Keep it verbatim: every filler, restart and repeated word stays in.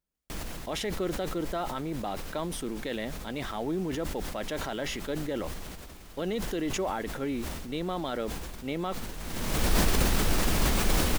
अशें करता करता आमी बागकाम सुरू केलें आनी हांवूय म्हज्या पप्पाच्या खाला शिकत गेलों. अनेक तरेच्यो आडखळी, नेमां मारप, नेमाक